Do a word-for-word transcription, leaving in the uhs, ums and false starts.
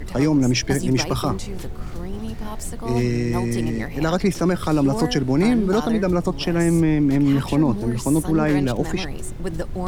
היום למשפחה, אלא רק להסתמך על המלצות של בונים, ולא תמיד המלצות שלהם הן נכונות, הן נכונות אולי לאופי